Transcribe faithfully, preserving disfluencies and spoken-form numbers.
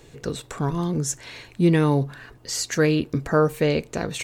Those prongs, you know, straight and perfect. I was